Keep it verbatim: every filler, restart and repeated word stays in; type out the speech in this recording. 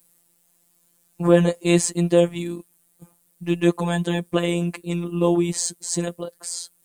When is Interview, the documentary playing in Louis Cineplex?